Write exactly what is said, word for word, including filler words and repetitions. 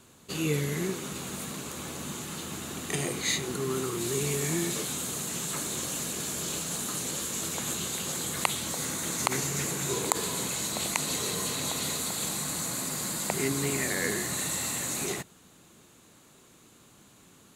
here. Action going on there. In there.